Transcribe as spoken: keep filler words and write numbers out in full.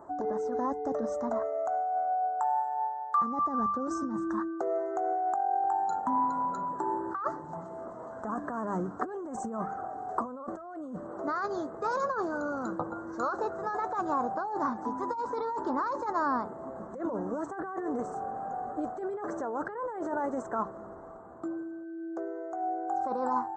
と場所があったとしたら、あなたはどうしますか？は？だから行くんですよ、この塔に。何言ってるのよ。小説の中にある塔が実在するわけないじゃない。でも噂があるんです。行ってみなくちゃわからないじゃないですか。それは